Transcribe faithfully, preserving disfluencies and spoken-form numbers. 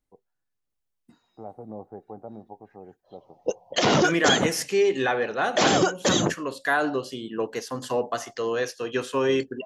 Plazo, no sé, cuéntame un poco sobre este plato. Mira, es que la verdad, a mí me gustan mucho los caldos y lo que son sopas y todo esto. Yo soy